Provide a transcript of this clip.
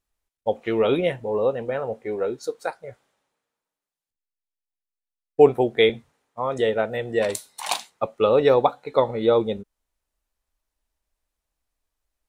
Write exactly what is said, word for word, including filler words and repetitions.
Một triệu rưỡi nha, bộ lửa này em bán là một triệu rưỡi, xuất sắc nha. Full phụ kiện. Đó, vậy là anh em về ập lửa vô, bắt cái con này vô nhìn